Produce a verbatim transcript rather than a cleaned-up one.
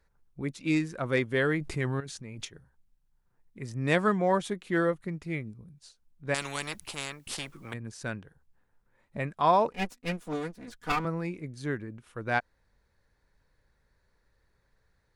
which is of a very timorous nature, is never more secure of continuance than when it can keep men asunder, and all its influence is commonly exerted for that